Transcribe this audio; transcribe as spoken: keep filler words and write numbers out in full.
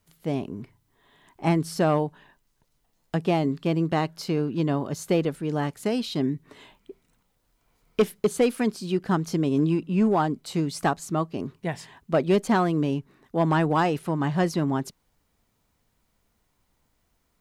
thing. And so, again, getting back to, you know, a state of relaxation, if, say, for instance, you come to me and you, you want to stop smoking. Yes. But you're telling me, well, my wife or my husband wants